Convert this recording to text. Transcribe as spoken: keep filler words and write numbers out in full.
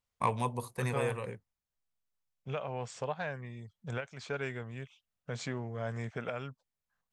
او مطبخ تاني غير مثلا. رأيك؟ لا هو الصراحة يعني الأكل الشرقي جميل، ماشي، ويعني في القلب.